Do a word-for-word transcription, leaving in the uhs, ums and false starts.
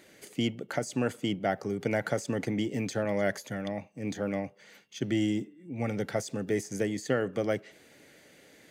feed, customer feedback loop, and that customer can be internal or external. Internal should be one of the customer bases that you serve, but like